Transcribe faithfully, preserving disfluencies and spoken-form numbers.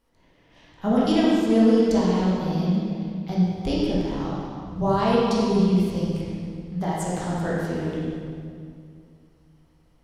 I want you to really dial in and think about, why do you think that's a comfort food?